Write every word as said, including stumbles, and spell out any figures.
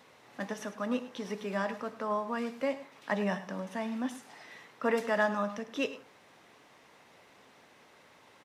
またそこに気づきがあることを覚えてありがとうございます。これからの時